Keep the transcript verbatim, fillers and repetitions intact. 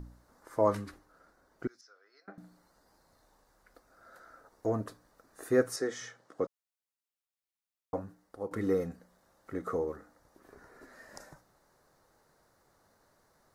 von Glycerin und vierzig Prozent vom Propylenglykol.